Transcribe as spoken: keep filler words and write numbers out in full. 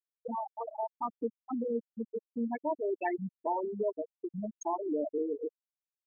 Ho ho fatto magari un foglio perché il mio foglio è